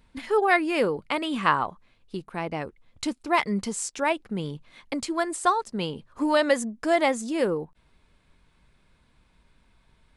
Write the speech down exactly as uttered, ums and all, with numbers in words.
"Who are you, anyhow," he cried out, "to threaten to strike me, and to insult me, who am as good as you?"